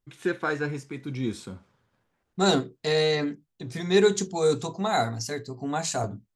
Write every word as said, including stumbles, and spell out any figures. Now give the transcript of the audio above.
O que você faz a respeito disso? Mano, é, primeiro, tipo, eu tô com uma arma, certo? Tô com um machado.